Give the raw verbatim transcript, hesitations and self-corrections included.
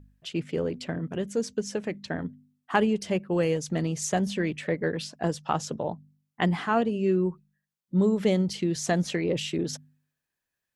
touchy-feely term, but it's a specific term. How do you take away as many sensory triggers as possible? And how do you move into sensory issues?